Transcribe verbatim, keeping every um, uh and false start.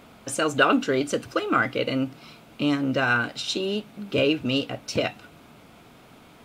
sells dog treats at the flea market, and and uh, she gave me a tip.